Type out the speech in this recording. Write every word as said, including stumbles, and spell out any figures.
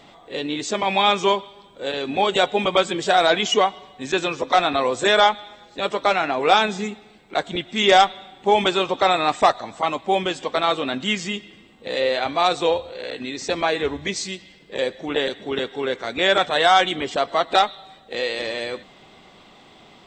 E, nilisema mwanzo e, moja ya pombe ambazo zimeshahalalishwa ni zile zinazotokana na rozera, zinazotokana na ulanzi, lakini pia pombe zinazotokana na nafaka, mfano pombe zitokanazo na ndizi e, ambazo e, nilisema ile Rubisi e, kule kule kule Kagera tayari imeshapata e,